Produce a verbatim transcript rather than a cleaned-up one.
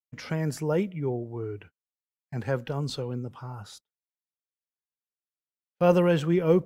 translate your word and have done so in the past. Father, as we open